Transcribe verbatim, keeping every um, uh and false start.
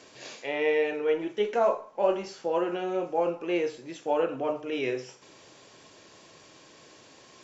and when you take out all these foreigner born players these foreign born players